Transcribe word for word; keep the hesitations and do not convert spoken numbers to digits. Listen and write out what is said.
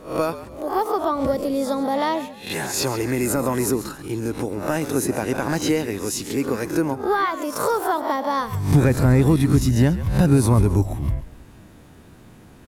Pas. Pourquoi faut pas emboîter les emballages? Bien, si on les met les uns dans les autres, ils ne pourront pas être séparés par matière et recyclés correctement. Ouah, t'es trop fort, papa. Pour être un héros du quotidien, pas besoin de beaucoup.